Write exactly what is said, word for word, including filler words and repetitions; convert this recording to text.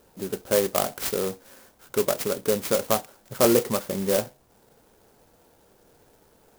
do the playback. So go back to that gun shot. If I if I lick my finger,